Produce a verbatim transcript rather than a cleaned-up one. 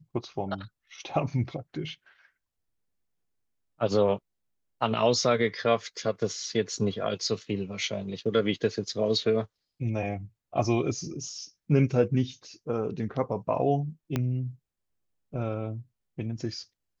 kurz vorm Sterben praktisch. Also an Aussagekraft hat es jetzt nicht allzu viel wahrscheinlich, oder wie ich das jetzt raushöre. Nee, also es, es nimmt halt nicht äh, den Körperbau in, äh, wie nennt sich's,